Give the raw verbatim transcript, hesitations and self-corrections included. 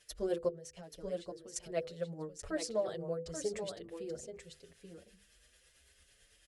Its political miscalculations was connected to more personal and more disinterested feeling.